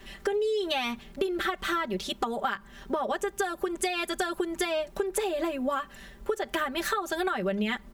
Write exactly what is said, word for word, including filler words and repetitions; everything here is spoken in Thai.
ก็นี่ไงดินพาดพาดอยู่ที่โต๊ะอ่ะบอกว่าจะเจอคุณเจจะเจอคุณเจคุณเจอะไรวะผู้จัดการไม่เข้าซะหน่อยวันเนี้ย